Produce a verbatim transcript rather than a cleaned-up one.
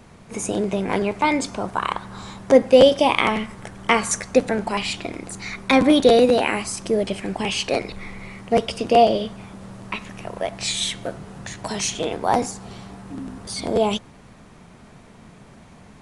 The same thing on your friend's profile, but they get asked different questions. Every day they ask you a different question. Like today, I forget which, which question it was. So yeah.